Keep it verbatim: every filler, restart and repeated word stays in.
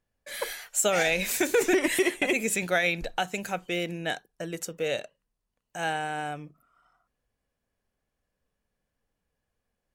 Sorry. I think it's ingrained. I think I've been a little bit... Um,